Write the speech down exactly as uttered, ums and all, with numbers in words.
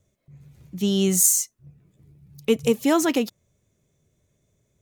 these, it, it feels like a